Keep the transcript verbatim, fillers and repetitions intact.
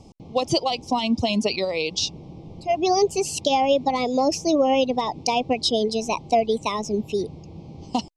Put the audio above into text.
What's it like flying planes at your age? Turbulence is scary, but I'm mostly worried about diaper changes at thirty thousand feet.